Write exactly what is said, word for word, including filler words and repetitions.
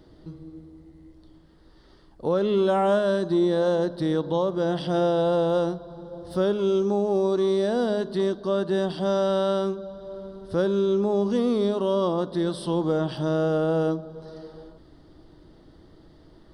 والعاديات ضبحا فالموريات قدحا فالمغيرات صبحا